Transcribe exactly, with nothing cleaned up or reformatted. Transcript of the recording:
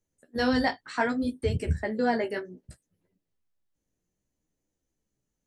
لا لا، حرام يتاكل، خلوه على جنب.